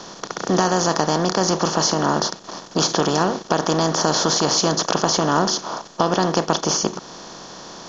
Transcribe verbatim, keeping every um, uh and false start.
dades acadèmiques i professionals, historial, pertinença a associacions professionals, obra en què participa.